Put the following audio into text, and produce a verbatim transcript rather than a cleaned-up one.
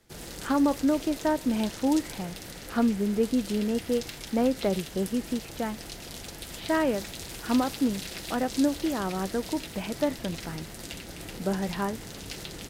हम अपनों के साथ महफूज हैं, हम जिंदगी जीने के नए तरीके ही सीख जाएं। शायद हम अपनी और अपनों की आवाज़ों को बेहतर सुन पाएं। बहरहाल